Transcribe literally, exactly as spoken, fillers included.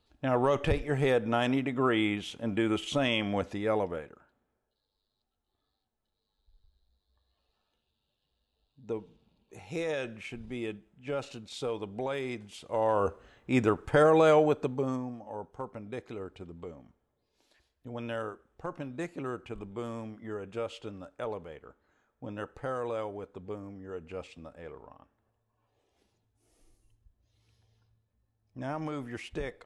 Now rotate your head ninety degrees and do the same with the elevator. The head should be adjusted so the blades are either parallel with the boom or perpendicular to the boom. And when they're perpendicular to the boom, you're adjusting the elevator. When they're parallel with the boom, you're adjusting the aileron. Now move your stick